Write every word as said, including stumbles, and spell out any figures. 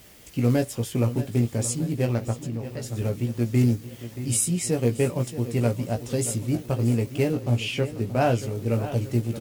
kilomètres sur la route Beni-Kasindi vers la partie nord-est de la ville de Beni. Ici, ces rebelles ont ôté la vie à treize civils, parmi lesquels un chef de base de la localité